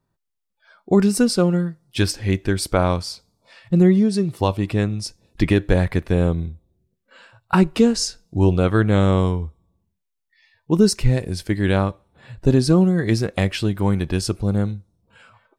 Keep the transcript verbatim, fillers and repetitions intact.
Or does this owner just hate their spouse, and they're using Fluffykins to get back at them? I guess we'll never know. Well, this cat has figured out that his owner isn't actually going to discipline him,